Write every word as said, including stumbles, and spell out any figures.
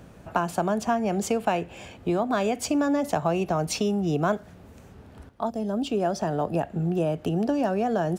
八十蚊餐飲消費，如果買一千蚊咧，就可以當千二蚊。我哋諗住有成六日五夜，點都有一兩